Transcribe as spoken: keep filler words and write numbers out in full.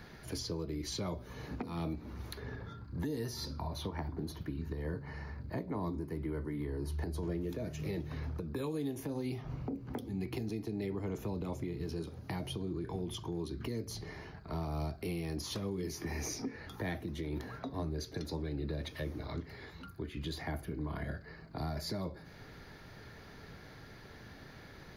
facility. So um, this also happens to be their eggnog that they do every year, this Pennsylvania Dutch. And the building in Philly, in the Kensington neighborhood of Philadelphia, is as absolutely old school as it gets. Uh, and so is this packaging on this Pennsylvania Dutch eggnog, which you just have to admire. Uh, so